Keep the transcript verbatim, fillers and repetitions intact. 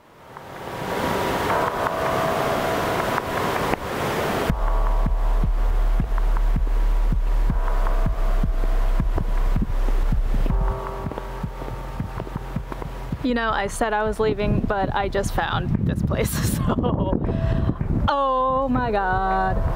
You know, I said I was leaving, but I just found this place, so, oh my god.